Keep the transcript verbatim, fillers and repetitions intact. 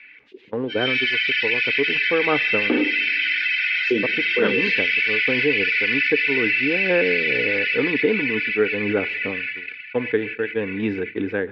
É um lugar onde você coloca toda a informação, né? Sim. Só que pra mim, cara, eu sou engenheiro, pra mim tecnologia é... Eu não entendo muito de organização, de como que a gente organiza aqueles arquivos.